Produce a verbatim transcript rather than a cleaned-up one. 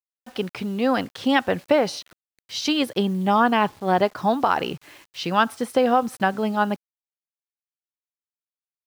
and canoe and camp and fish. She's a non-athletic homebody. She wants to stay home snuggling on the